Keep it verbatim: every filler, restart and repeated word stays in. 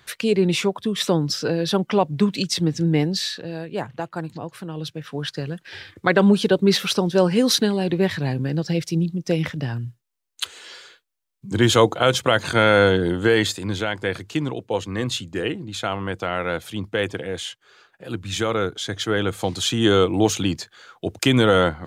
verkeren in een shocktoestand. Uh, zo'n klap doet iets met een mens. Uh, ja, daar kan ik me ook van alles bij voorstellen. Maar dan moet je dat misverstand wel heel snel uit de weg ruimen. En dat heeft hij niet meteen gedaan. Er is ook uitspraak geweest in de zaak tegen kinderoppas Nancy D. Die samen met haar vriend Peter S. hele bizarre seksuele fantasieën losliet op kinderen